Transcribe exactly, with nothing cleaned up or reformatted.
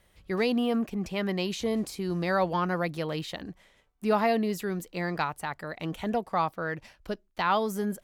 uranium contamination to marijuana regulation. The Ohio Newsroom's Aaron Gottsacker and Kendall Crawford put thousands